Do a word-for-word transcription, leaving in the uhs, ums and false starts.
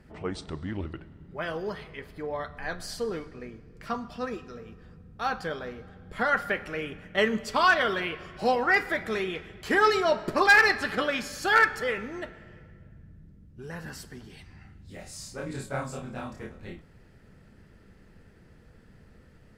place to be living. Well, if you're absolutely, completely, utterly, perfectly, entirely, horrifically, helioplanetically certain, let us begin. Yes, let me just bounce up and down to get the paper.